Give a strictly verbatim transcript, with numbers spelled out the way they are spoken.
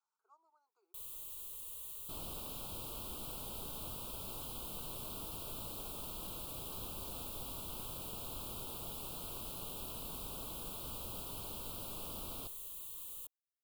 그런 부분은 또